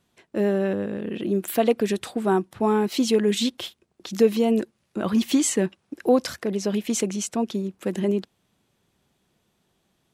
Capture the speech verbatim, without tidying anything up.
Euh, il me fallait que je trouve un point physiologique qui devienne orifice, autre que les orifices existants qui pouvaient drainer.